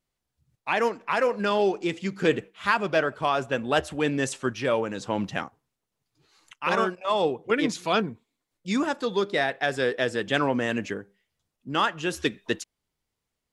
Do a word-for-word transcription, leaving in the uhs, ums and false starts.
I don't, I don't know if you could have a better cause than let's win this for Joe in his hometown. I don't know. Winning's fun. You have to look at as a, as a general manager, not just the, the